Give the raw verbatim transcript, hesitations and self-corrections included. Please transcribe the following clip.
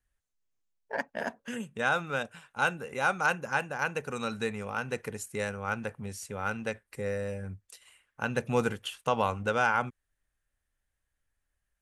يا عم، عند يا عم عند عند عندك رونالدينيو، وعندك كريستيانو، وعندك ميسي، وعندك آه، عندك مودريتش طبعا، ده بقى يا عم.